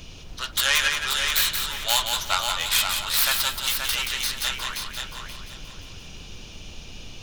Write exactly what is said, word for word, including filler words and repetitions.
The day that Williams won the foundation was set up in David's memory.